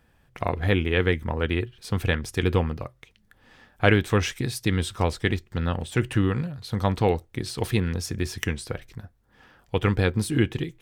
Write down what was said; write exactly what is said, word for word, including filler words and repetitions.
av hellige veggmalerier som fremstiller dommedag. Her utforskes de musikalske rytmene og strukturene som kan tolkes og finnes i disse kunstverkene, og trompetens uttrykk